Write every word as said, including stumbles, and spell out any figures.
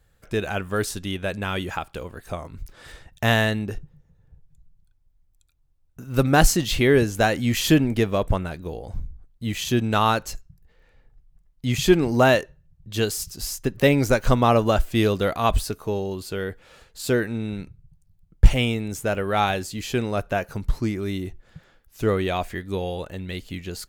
adversity that now you have to overcome. And the message here is that you shouldn't give up on that goal. You should not, you shouldn't let just st- things that come out of left field or obstacles or certain pains that arise, you shouldn't let that completely throw you off your goal and make you just